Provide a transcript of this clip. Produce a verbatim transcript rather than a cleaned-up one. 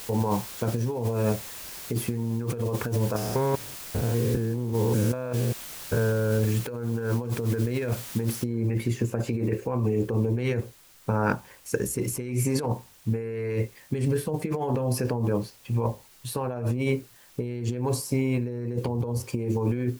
pour moi. Chaque jour euh, est une nouvelle représentation. Euh, euh, euh, je donne, moi je donne le meilleur, même si, même si je suis fatigué des fois, mais je donne le meilleur. Enfin, c'est, c'est exigeant, mais, mais je me sens vivant dans cette ambiance, tu vois. Je sens la vie et j'aime aussi les, les tendances qui évoluent.